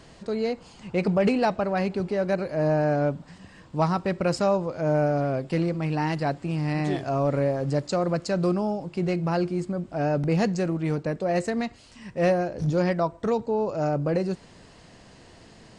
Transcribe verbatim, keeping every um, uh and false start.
तो ये एक बड़ी लापरवाही, क्योंकि अगर आ, वहाँ पे प्रसव आ, के लिए महिलाएं जाती हैं और जच्चा और बच्चा दोनों की देखभाल की इसमें आ, बेहद जरूरी होता है। तो ऐसे में आ, जो है डॉक्टरों को आ, बड़े जो